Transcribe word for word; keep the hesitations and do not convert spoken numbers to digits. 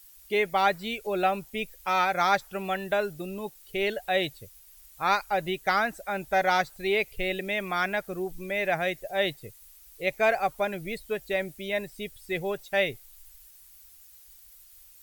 मुक्केबाजी ओलम्पिक आ राष्ट्रमंडल दुनुक खेल अछि आ अधिकांश अन्तर्राष्ट्रीय खेलमे मानक रूपमे रहैत अछि, एकर अपन विश्व चैम्पियनशिप सेहो छै।